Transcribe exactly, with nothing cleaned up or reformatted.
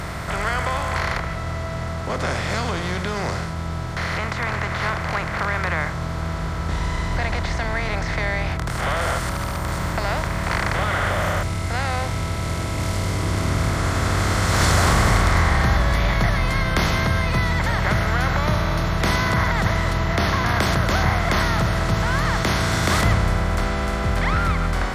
And Rambo, what the hell are you doing? Entering the jump point perimeter. I'm gonna get you some readings, Fury. Hello? Hello? Captain Rambo?